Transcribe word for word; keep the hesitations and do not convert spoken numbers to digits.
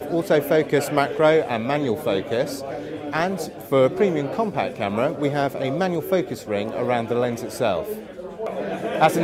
Autofocus macro and manual focus, and for a premium compact camera we have a manual focus ring around the lens itself. As an